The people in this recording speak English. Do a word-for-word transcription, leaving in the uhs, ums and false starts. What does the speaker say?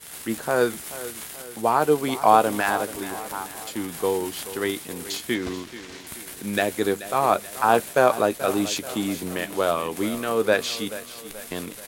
Because why do we automatically have to go straight into negative thoughts? I felt like Alicia Keys meant well. We know that she and